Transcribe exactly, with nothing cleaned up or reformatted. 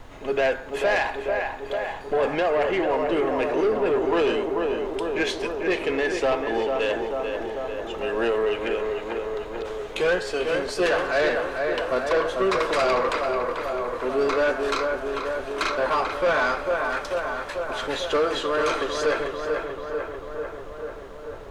with that fat. Well, it melt right here what I'm doing. I'm going to make a little bit of roux just to thicken this up a little bit. It's going to be real, real good. Okay, so you can see I add a tablespoon of flour, a little bit of that, that hot fat. I'm just going to stir this around for a second.